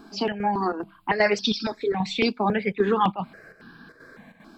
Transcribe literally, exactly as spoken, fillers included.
potentiellement euh, un investissement financier, pour nous, c'est toujours important.